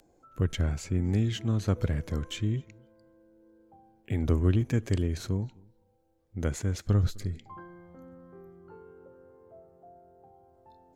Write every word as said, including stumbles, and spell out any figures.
Počasi nežno zaprete oči in dovolite telesu, da se sprosti.